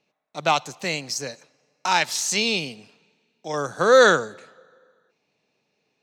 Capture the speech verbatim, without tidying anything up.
about the things that I've seen or heard.